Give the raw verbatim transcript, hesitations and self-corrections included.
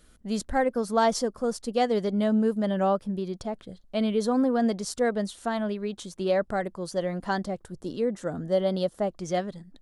These particles lie so close together that no movement at all can be detected, and it is only when the disturbance finally reaches the air particles that are in contact with the eardrum that any effect is evident.